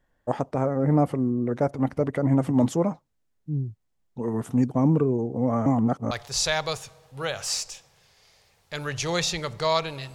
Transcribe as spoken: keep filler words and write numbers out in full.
وحتى هنا في ال- رجعت مكتبي كان هنا في المنصورة مم. وفي ميت غمر و... و... like the Sabbath rest and rejoicing of God and